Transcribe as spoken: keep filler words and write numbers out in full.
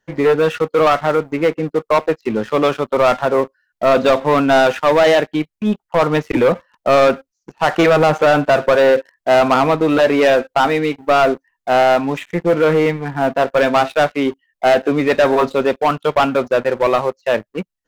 দুই হাজার সতেরো আঠারোর দিকে কিন্তু টপে ছিল, ষোলো সতেরো আঠারো যখন সবাই আর কি পিক ফর্মে ছিল, সাকিব আল হাসান, তারপরে মাহমুদুল্লাহ রিয়াজ, তামিম ইকবাল, মুশফিকুর রহিম, তারপরে মাশরাফি, তুমি যেটা বলছো যে পঞ্চ পাণ্ডব যাদের বলা হচ্ছে আর কি,